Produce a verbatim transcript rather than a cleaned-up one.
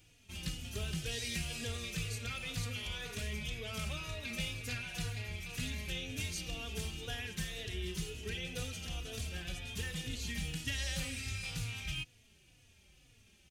But baby, I know this love is right when you are holding me tight. You think this love won't last, that it will bring those troubles past, that you should dance.